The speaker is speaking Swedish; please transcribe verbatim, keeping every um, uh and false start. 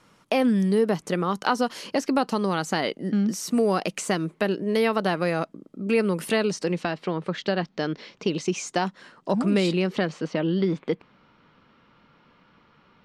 ännu bättre mat. Alltså, jag ska bara ta några så här mm. små exempel. När jag var där var jag blev nog frälst ungefär från första rätten till sista. Och Oj. möjligen frälstes jag lite